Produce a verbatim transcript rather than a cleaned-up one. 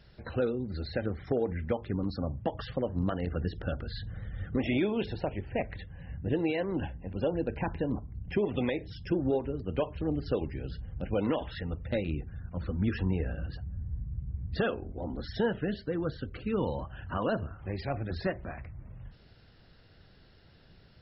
Clothes, a set of forged documents, and a box full of money for this purpose, which he used to such effect that in the end it was only the captain, two of the mates, two warders, the doctor, and the soldiers that were not in the pay of the mutineers. So, on the surface, they were secure. However, they suffered a setback.